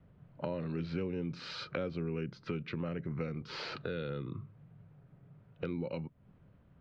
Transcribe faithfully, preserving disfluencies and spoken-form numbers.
on resilience as it relates to traumatic events and and